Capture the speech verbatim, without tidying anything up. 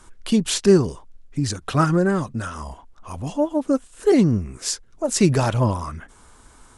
Keep still. He's a climbing out now. Of all the things, what's he got on?